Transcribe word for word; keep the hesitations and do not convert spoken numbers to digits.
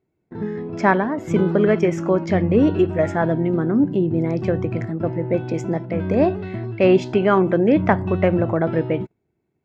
చాలా సింపుల్గా చేసుకోవచ్చండి ఈ ప్రసాదంని. మనం ఈ వినాయక చవితికి కనుక ప్రిపేర్ చేసినట్టయితే టేస్టీగా ఉంటుంది, తక్కువ టైంలో కూడా ప్రిపేర్